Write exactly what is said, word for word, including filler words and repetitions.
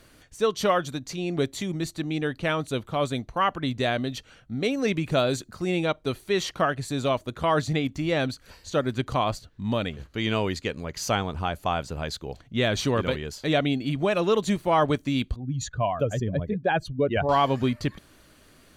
Still charged the teen with two misdemeanor counts of causing property damage, mainly because cleaning up the fish carcasses off the cars and A T Ms started to cost money. But you know he's getting like silent high fives at high school. Yeah, sure. You know but he is. Yeah, I mean, he went a little too far with the police car. Does I, seem I like think it. That's what yeah. probably tipped